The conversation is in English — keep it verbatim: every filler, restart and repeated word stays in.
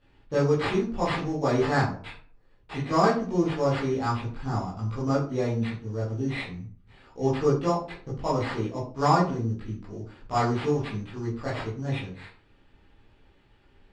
There were two possible ways out. To drive the bourgeoisie out of power and promote the aims of the revolution, or to adopt the policy of bridling the people by resorting to repressive measures.